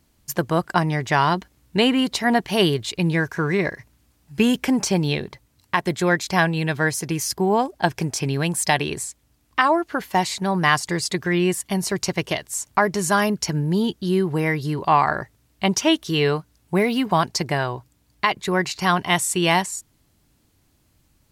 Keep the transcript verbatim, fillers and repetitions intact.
The book on your job? Maybe turn a page in your career. Be continued at the Georgetown University School of Continuing Studies. Our professional master's degrees and certificates are designed to meet you where you are and take you where you want to go. At Georgetown S C S,